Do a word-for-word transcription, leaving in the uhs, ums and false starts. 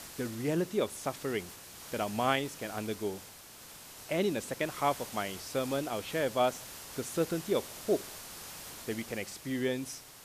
the reality of suffering that our minds can undergo. And in the second half of my sermon, I'll share with us the certainty of hope that we can experience